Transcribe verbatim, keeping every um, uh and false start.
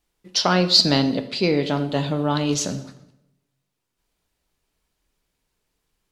Tribesmen appeared on the horizon.